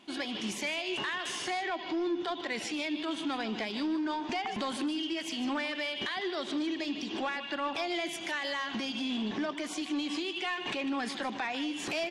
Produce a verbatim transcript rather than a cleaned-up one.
veintiséis a cero punto trescientos noventa y uno del dos mil diecinueve al dos mil veinticuatro en la escala de Gini, lo que significa que nuestro país es